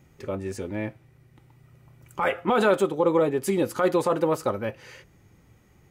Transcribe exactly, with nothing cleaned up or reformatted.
って感じですよね。はい。まあじゃあちょっとこれぐらいで次のやつ回答されてますからね。